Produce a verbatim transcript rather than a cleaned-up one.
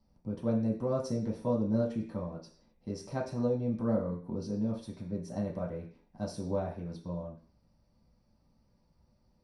But when they brought him before the military court, his Catalonian brogue was enough to convince anybody as to where he was born.